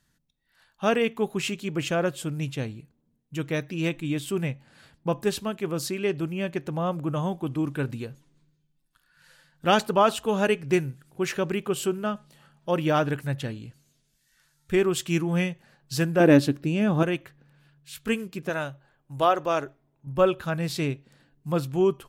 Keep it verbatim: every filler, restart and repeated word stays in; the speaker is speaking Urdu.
ہر ایک کو خوشی کی بشارت سننی چاہیے جو کہتی ہے کہ یسوع نے بپتسمہ کے وسیلے دنیا کے تمام گناہوں کو دور کر دیا۔ راست باز کو ہر ایک دن خوشخبری کو سننا اور یاد رکھنا چاہیے، پھر اس کی روحیں زندہ رہ سکتی ہیں اور ایک سپرنگ کی طرح بار بار بل کھانے سے مضبوط